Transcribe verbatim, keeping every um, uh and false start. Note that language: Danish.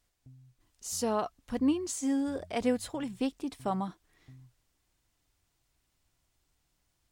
Så på den ene side er det utrolig vigtigt for mig,